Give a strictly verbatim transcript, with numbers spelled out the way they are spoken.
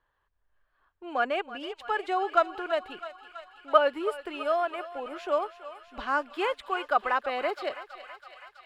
મને બીચ પર જવું ગમતું નથી. બધી સ્ત્રીઓ અને પુરુષો ભાગ્યે જ કોઈ કપડાં પહેરે છે.